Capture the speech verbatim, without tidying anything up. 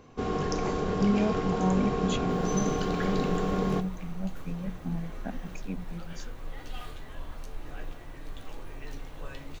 Iyo ahawe inshingano zikomeye nk'izo yumva hakwiye kumureka akibwiriza